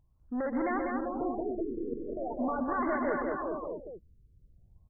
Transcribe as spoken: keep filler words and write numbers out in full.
मेघना माझा आहे